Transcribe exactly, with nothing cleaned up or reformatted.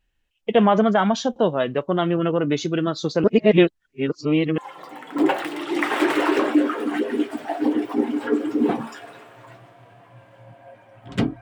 এটা মাঝে মাঝে আমার সাথেও হয়, যখন আমি মনে করো বেশি পরিমাণ সোশ্যাল